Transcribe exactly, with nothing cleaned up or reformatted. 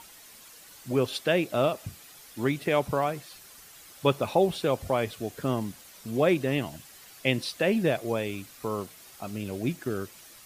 will stay up retail price, but the wholesale price will come way down and stay that way for, I mean, a week or